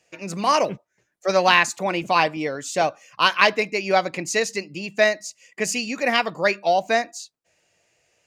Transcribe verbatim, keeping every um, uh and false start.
Titans model for the last twenty-five years. So I, I think that you have a consistent defense because, see, you can have a great offense